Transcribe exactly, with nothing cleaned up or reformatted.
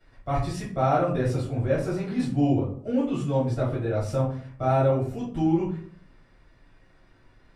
participaram dessas conversas em Lisboa. Um dos nomes da federação para o futuro